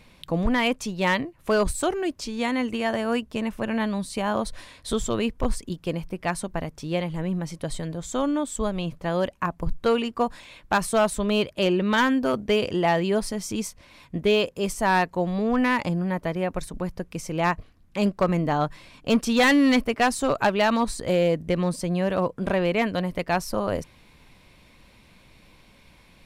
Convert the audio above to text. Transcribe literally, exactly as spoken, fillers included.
comuna de Chillán. Fue Osorno y Chillán el día de hoy quienes fueron anunciados sus obispos, y que en este caso para Chillán es la misma situación de Osorno. Su administrador apostólico pasó a asumir el mando de la diócesis de esa comuna en una tarea, por supuesto, que se le ha encomendado. En Chillán, en este caso, hablamos eh, de Monseñor, o reverendo en este caso, es